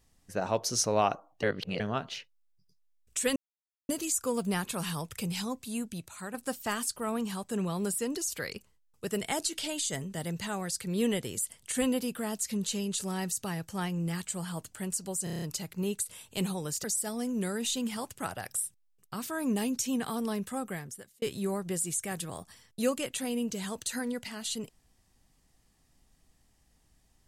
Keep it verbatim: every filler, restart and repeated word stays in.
That helps us a lot. Thank you very much. Trinity School of Natural Health can help you be part of the fast-growing health and wellness industry. With an education that empowers communities, Trinity grads can change lives by applying natural health principles and techniques in holistic selling nourishing health products. Offering nineteen online programs that fit your busy schedule, you'll get training to help turn your passion